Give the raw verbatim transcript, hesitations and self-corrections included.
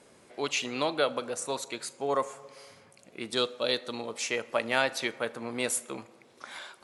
Очень много богословских споров идет по этому вообще понятию, по этому месту.